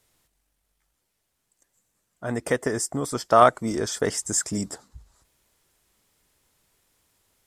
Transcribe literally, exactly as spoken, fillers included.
Eine Kette ist nur so stark wie ihr schwächstes Glied.